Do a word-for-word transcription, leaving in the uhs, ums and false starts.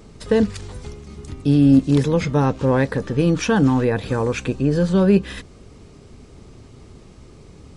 i izložba Projekat Vinča, novi arheološki izazovi.